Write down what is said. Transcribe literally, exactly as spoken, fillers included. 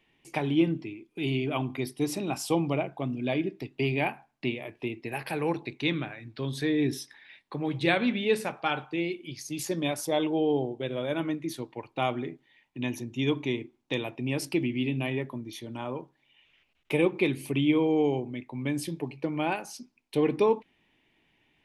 caliente, eh, aunque estés en la sombra, cuando el aire te pega, te, te, te da calor, te quema. Entonces, como ya viví esa parte y sí se me hace algo verdaderamente insoportable, en el sentido que te la tenías que vivir en aire acondicionado, creo que el frío me convence un poquito más, sobre todo